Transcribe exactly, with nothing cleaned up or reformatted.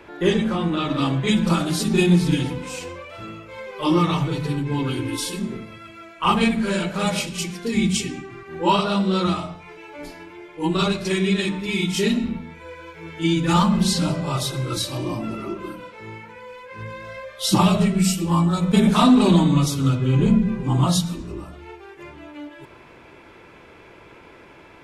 Delikanlılardan bir tanesi Denizli'ymiş. Allah rahmetini bol eylesin. Amerika'ya karşı çıktığı için, o adamlara, onları telin ettiği için idam sehpasında sallandırıldı. Sadece Müslümanlar bir kan donanmasına dönüp namaz kıldı.